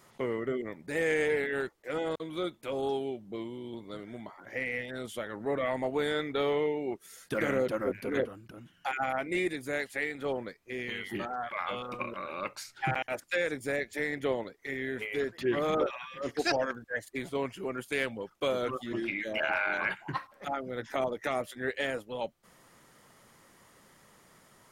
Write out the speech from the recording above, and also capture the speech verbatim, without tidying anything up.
There comes a toll booth. Let me move my hands so I can roll down my window. Dun, dun, dun, dun, dun, dun, dun. I need exact change on the ears. Bucks. I said exact change on the ears. That's part of exact change. Don't you understand? Well, fuck you, you guy. I'm going to call the cops on your ass. Well,